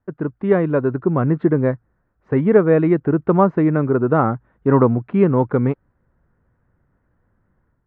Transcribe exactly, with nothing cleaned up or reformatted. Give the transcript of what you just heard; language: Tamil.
திருப்தியா இல்லாததுக்கு மன்னிச்சிடுங்க. செய்யற வேலையை திருத்தமா செய்யணுங்கிறது தான் என்னோட முக்கிய நோக்கமே.